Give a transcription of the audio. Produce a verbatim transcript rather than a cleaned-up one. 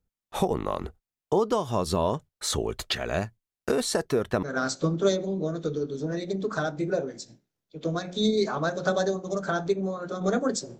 Honnan? Oda-haza, szólt Csele. Összetörtem. রাজতন্ত্র এবং গণতন্ত্র দুজনেরই কিন্তু খারাপ দিকগুলো রয়েছে। তো তোমার কি আমার কথা বাদে অন্য কোনো খারাপ দিক তোমার মনে পড়ছে?